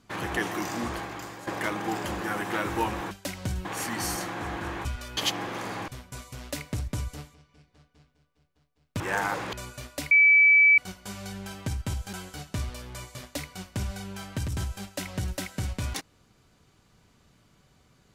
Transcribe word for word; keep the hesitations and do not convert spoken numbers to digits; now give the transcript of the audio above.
Après quelques gouttes, c'est Calbo qui vient avec l'album six. Yeah.